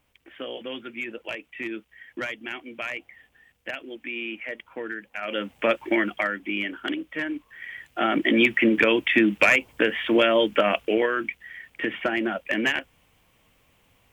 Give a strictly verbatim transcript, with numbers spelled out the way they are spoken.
So those of you that like to ride mountain bikes, that will be headquartered out of Buckhorn R V in Huntington. Um, and you can go to bike the swell dot org to sign up. And that